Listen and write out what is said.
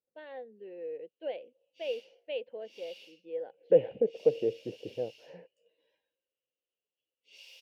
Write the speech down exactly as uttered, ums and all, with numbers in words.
伴侣对被被拖鞋袭击了，被拖鞋袭击了。